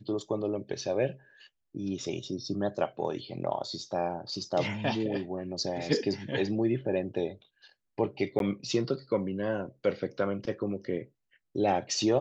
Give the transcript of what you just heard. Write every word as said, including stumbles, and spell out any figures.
capítulos cuando lo empecé a ver y sí, sí, sí me atrapó. Dije, no, sí está, sí está muy bueno. O sea, es que es, es muy diferente porque com- siento que combina perfectamente como que la acción